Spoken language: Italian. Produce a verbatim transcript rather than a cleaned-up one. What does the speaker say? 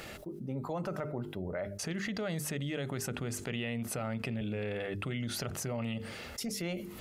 di incontro tra culture. Sei riuscito a inserire questa tua esperienza anche nelle tue illustrazioni? Sì, sì,